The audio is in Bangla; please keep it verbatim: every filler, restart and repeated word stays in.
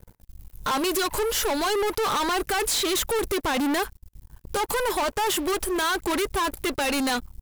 আমি যখন সময় মতো আমার কাজ শেষ করতে পারি না, তখন হতাশ বোধ না করে থাকতে পারি না।